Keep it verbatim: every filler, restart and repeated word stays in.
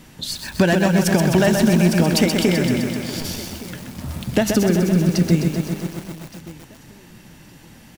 But I know he's going to bless me and he's going to take care of me. That's the way we need to be.